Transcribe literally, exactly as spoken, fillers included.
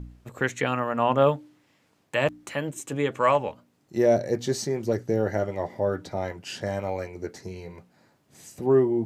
of Cristiano Ronaldo, that tends to be a problem. Yeah, it just seems like they're having a hard time channeling the team through